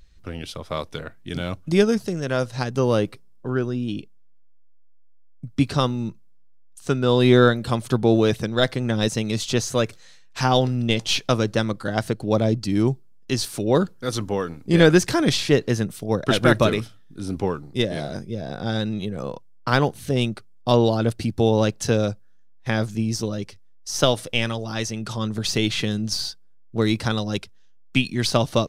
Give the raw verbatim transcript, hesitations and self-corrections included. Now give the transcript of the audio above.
putting yourself out there, you know? The other thing that I've had to like really become familiar and comfortable with and recognizing is just like how niche of a demographic what I do is for. That's important. You yeah. know, this kind of shit isn't for everybody. Is important. Yeah, yeah, yeah. And, you know, I don't think a lot of people like to have these like self-analyzing conversations where you kind of like beat yourself up